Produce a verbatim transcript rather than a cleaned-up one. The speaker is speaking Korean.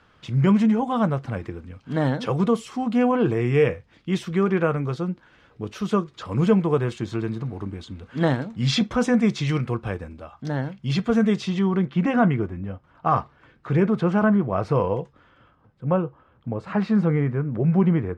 김병준이 효과가 나타나야 되거든요. 네. 적어도 수개월 내에 이 수개월이라는 것은 뭐 추석 전후 정도가 될 수 있을지도 모르겠습니다. 네. 이십 퍼센트의 지지율은 돌파해야 된다. 네. 이십 퍼센트의 지지율은 기대감이거든요. 아, 그래도 저 사람이 와서 정말 뭐 살신성인이 되든 몸부림이 되든